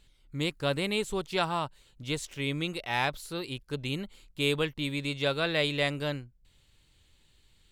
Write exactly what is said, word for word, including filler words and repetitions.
में कदें नेईं सोचेआ हा जे स्ट्रीमिंग ऐप्स इक दिन केबल टी वी दी जगह लेई लैङन।